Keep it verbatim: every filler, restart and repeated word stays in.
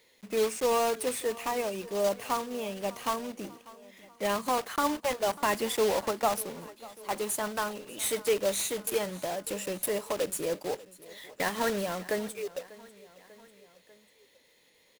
比如说就是它有一个汤面，一个汤底，然后汤面的话就是我会告诉你，它就相当于是这个事件的就是最后的结果，然后你要根据